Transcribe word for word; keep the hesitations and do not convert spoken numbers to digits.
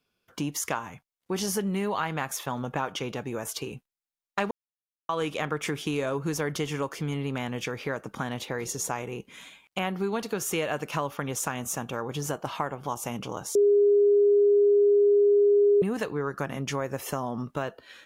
Deep Sky, which is a new IMAX film about J W S T. I went with my colleague Amber Trujillo, who's our digital community manager here at the Planetary Society, and we went to go see it at the California Science Center, which is at the heart of Los Angeles. I knew that we were going to enjoy the film, but